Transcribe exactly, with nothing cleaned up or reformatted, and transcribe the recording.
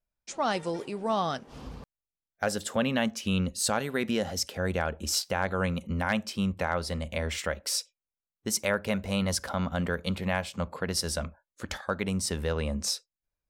rival Iran. As of twenty nineteen, Saudi Arabia has carried out a staggering nineteen thousand airstrikes. This air campaign has come under international criticism for targeting civilians.